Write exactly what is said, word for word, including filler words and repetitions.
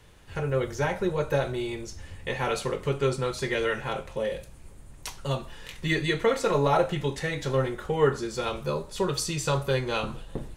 how to know exactly what that means and how to sort of put those notes together and how to play it. Um, the, the approach that a lot of people take to learning chords is um, they'll sort of see something um,